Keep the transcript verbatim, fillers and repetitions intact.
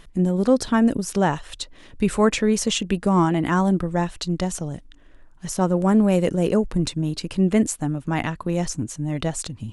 in the little time that was left, before Teresa should be gone and Alan bereft and desolate, I saw the one way that lay open to me to convince them of my acquiescence in their destiny.